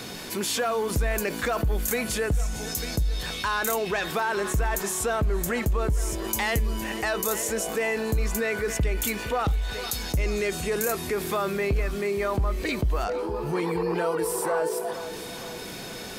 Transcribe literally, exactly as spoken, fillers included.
some shows and a couple features. I don't rap violence, I just summon reapers. And ever since then, these niggas can't keep up. And if you're looking for me, hit me on my beeper. When you notice us,